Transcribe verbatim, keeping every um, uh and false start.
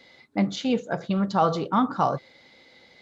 and Chief of Hematology Oncology